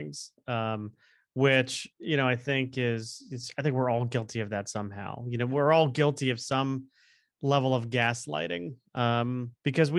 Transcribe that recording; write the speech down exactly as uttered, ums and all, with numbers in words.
things, um, which, you know, I think is, is, I think we're all guilty of that somehow. You know, we're all guilty of some level of gaslighting, um, because we